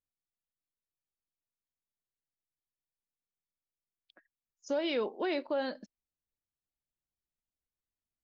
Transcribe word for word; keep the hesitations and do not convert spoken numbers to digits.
所以未婚